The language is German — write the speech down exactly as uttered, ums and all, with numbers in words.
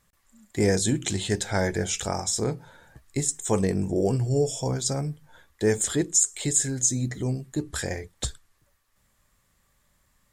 Der südliche Teil der Straße ist von den Wohnhochhäusern der Fritz-Kissel-Siedlung geprägt.